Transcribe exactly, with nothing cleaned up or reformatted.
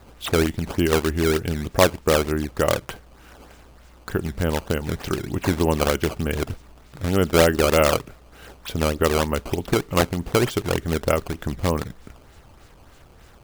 So you can see over here in the project browser you've got curtain panel family three, which is the one that I just made. I'm going to drag that out. So now I've got it on my tooltip, and I can place it like an adaptive component.